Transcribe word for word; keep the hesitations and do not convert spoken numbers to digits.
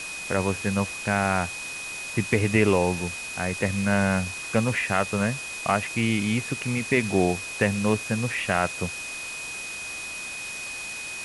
Pra você não ficar se perder logo. Aí termina ficando chato, né? Acho que isso que me pegou, terminou sendo chato.